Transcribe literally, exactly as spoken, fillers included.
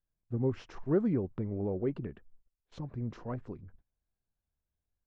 The most trivial thing will awaken it, something trifling.